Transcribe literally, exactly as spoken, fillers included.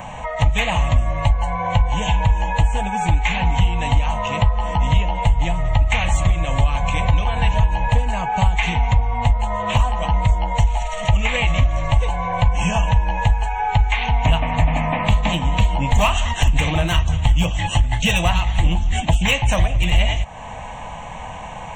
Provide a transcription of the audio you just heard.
Vela yeah ufana buzinkani hina yake yeah yeah kasi wina wake no manager pena party hara on ready yeah yeah ngwa ndo mna nako yo gelewa nyeta we in eh